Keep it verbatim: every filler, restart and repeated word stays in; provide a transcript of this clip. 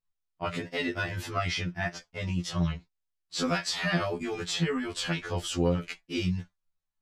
I can edit that information at any time. So that's how your material takeoffs work in